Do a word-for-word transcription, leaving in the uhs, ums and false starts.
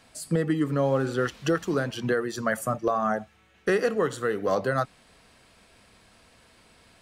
Maybe you've noticed there's, there are two legendaries in my front line. It, it works very well. They're not